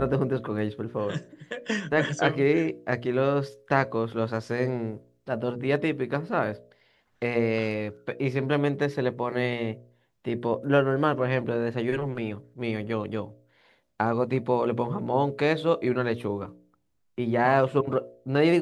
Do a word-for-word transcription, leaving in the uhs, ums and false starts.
No te juntes con ellos, por favor. O sea, Eso, Aquí, aquí los tacos los hacen la tortilla típica, ¿sabes? Eh, pe- y simplemente se le pone tipo, lo normal, por ejemplo, el desayuno mío, mío, yo, yo. Hago tipo, le pongo jamón, queso y una lechuga. Y ya uso un, ro- nadie